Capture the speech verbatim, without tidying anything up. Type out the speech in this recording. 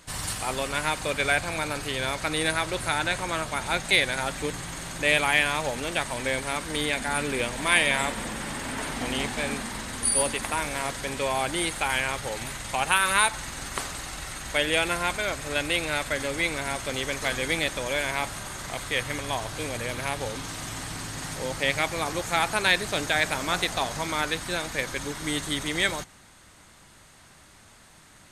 ตามรถนะครับตัวเดย์ไลท์ทำงานทันทีนะครับคันนี้นะครับลูกค้าได้เข้ามาทำการอัปเกรดนะครับชุดเดย์ไลท์นะครับผมเนื่องจากของเดิมครับมีอาการเหลืองไหม้ครับตรงนี้เป็นตัวติดตั้งนะครับเป็นตัวดีไซน์นะครับผมขอทางครับไฟเลี้ยวนะครับเป็นแบบ landing ครับไฟเลี้ยววิ่งนะครับตัวนี้เป็นไฟเลี้ยววิ่งในตัวด้วยนะครับอัปเกรดให้มันหล่อขึ้นกว่าเดิมนะครับผมโอเคครับสำหรับลูกค้าท่านใดที่สนใจสามารถติดต่อเข้ามาได้ที่ทางเพจ Facebook บี ที Premium